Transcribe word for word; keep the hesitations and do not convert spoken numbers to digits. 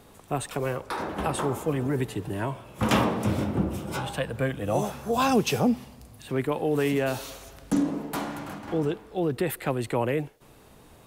That's come out. That's all fully riveted now. Let's take the boot lid off. Oh, wow, John. So we got all the uh, all the all the diff covers gone in.